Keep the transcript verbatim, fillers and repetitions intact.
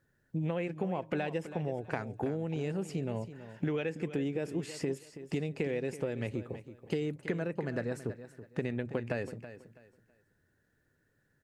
No ir como a playas como Cancún y eso, sino lugares que tú digas, uff, tienen que ver esto de México. ¿Qué, qué me recomendarías tú, teniendo en cuenta eso?